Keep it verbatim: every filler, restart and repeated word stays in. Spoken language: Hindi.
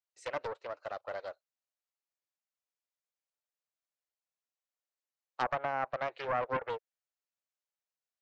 इससे ना दोस्ती मत खराब करा कर। अपना अपना क्यू आर कोड